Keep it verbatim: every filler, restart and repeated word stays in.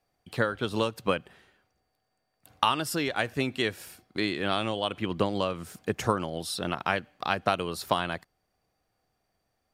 characters looked, but honestly, I think if you know, I know a lot of people don't love Eternals, and I I thought it was fine. I